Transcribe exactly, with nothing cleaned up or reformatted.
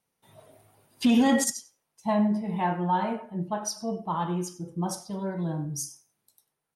Felids tend to have lithe and flexible bodies with muscular limbs.